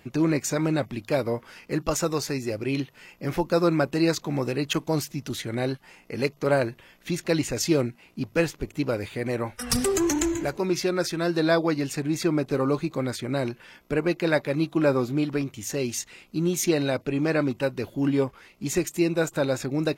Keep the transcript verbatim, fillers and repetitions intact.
de un examen aplicado el pasado seis de abril, enfocado en materias como derecho constitucional, electoral, fiscalización y perspectiva de género. La Comisión Nacional del Agua y el Servicio Meteorológico Nacional prevé que la canícula dos mil veintiséis inicie en la primera mitad de julio y se extienda hasta la segunda